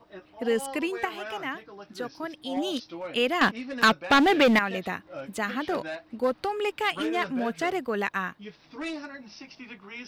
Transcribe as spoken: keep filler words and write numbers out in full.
ᱨᱟᱹᱥᱠᱟᱹ ᱨᱤᱧ ᱛᱟᱦᱮᱸ ᱠᱟᱱᱟ ᱡᱚᱠᱷᱚᱱ ᱤᱧᱤᱡ ᱮᱨᱟ ᱟᱯᱯᱟᱢᱮ ᱵᱮᱱᱟᱣ ᱞᱮᱫᱟ, ᱡᱟᱦᱟᱸ ᱫᱚ ᱜᱚᱛᱚᱢ ᱞᱮᱠᱟ ᱤᱧᱟᱹᱜ ᱢᱚᱪᱟᱨᱮ ᱜᱚᱞᱟᱜᱼᱟ ᱾